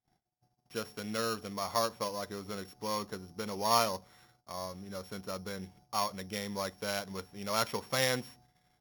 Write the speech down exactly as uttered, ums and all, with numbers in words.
just the nerves, and my heart felt like it was going to explode because it's been a while, um, you know, since I've been out in a game like that and with, you know, actual fans